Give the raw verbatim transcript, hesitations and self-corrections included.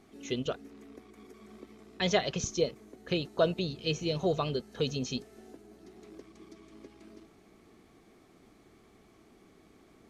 旋转，按下 X 键可以关闭 A C 键后方的推进器。